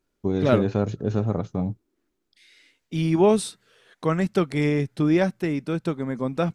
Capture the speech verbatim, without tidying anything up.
Puede ser Claro. esa, esa esa razón. Y vos, con esto que estudiaste y todo esto que me contás,